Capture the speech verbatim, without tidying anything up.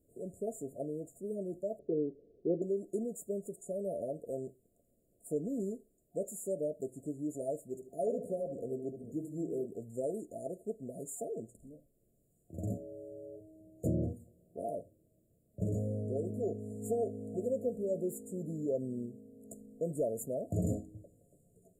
impressive. I mean, it's three hundred bucks with an inexpensive China amp, and for me, that's a setup that you could use live without a problem, and it would give you a, a very adequate, nice sound. Yeah. Wow. Very cool. So, we're going to compare this to the um, Ingelis now.